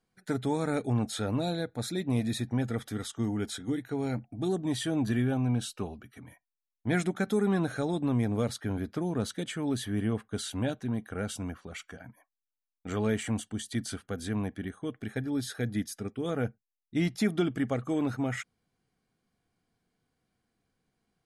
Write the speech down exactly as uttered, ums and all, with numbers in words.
тротуара у Националя, последние десять метров Тверской улицы Горького, был обнесен деревянными столбиками, между которыми на холодном январском ветру раскачивалась веревка с мятыми красными флажками. Желающим спуститься в подземный переход приходилось сходить с тротуара и идти вдоль припаркованных машин.